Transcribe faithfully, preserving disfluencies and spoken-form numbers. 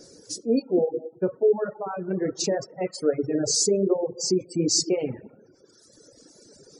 is equal to four to five hundred chest x-rays in a single C T scan.